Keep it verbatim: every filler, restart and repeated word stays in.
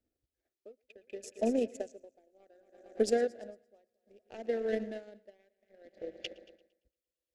Both churches, only accessible by water, preserve and reflect the Adirondack heritage.